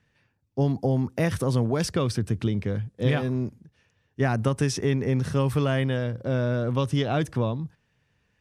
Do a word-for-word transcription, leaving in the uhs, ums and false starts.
om, om echt als een West Coaster te klinken. En ja, ja dat is in, in grove lijnen uh, wat hier uitkwam.